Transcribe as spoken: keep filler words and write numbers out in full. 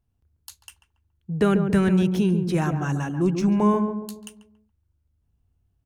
Dandan ni kí n jẹ àmàlà lójúmọ́.